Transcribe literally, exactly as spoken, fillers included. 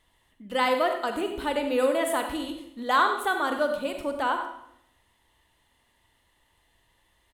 driver अधिक भाडे मिळवण्यासाठी लांबचा मार्ग घेत होता